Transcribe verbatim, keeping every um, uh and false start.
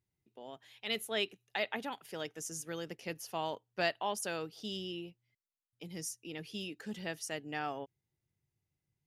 People. And it's like, I, I don't feel like this is really the kid's fault, but also he, in his, you know, he could have said no